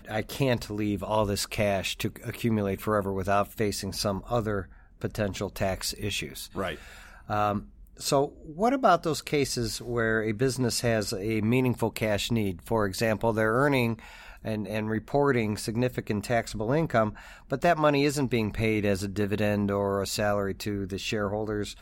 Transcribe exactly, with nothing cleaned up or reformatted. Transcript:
I can't leave all this cash to accumulate forever without facing some other potential tax issues. Right. Um, so what about those cases where a business has a meaningful cash need? For example, they're earning and, and reporting significant taxable income, but that money isn't being paid as a dividend or a salary to the shareholders.